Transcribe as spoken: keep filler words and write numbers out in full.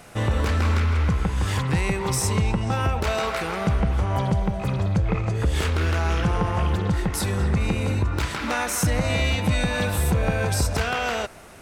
They will sing my welcome home, but I long to meet my Savior first.